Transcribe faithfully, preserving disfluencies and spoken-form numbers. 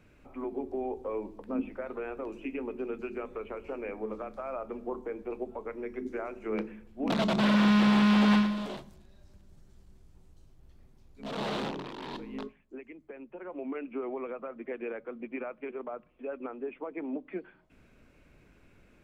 लोगों को अपना शिकार बनाया था, उसी के मद्देनजर जो प्रशासन है वो लगातार आदमखोर पैंथर को पकड़ने के प्रयास जो है वो लेकिन पैंथर का मूवमेंट जो है वो लगातार दिखाई दे रहा है। कल बीती रात की अगर बात की जाए, नांदेशवा के मुख्य